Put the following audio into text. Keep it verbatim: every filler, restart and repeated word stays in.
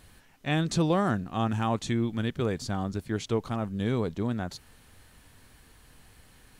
and to learn on how to manipulate sounds if you're still kind of new at doing that.